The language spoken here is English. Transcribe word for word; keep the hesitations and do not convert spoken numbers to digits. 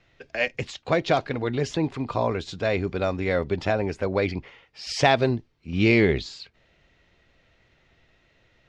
uh, it's quite shocking. We're listening from callers today who've been on the air, who've been telling us they're waiting seven years.